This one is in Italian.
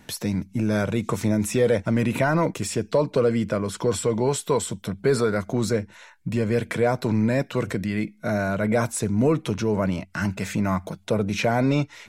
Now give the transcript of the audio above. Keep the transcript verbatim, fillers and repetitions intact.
Epstein, il ricco finanziere americano che si è tolto la vita lo scorso agosto sotto il peso delle accuse di aver creato un network di eh, ragazze molto giovani, anche fino a quattordici anni,